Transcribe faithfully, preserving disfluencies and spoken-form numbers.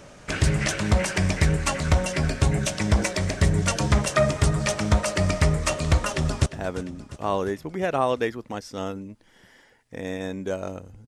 Having holidays, but we had holidays with my son, and uh,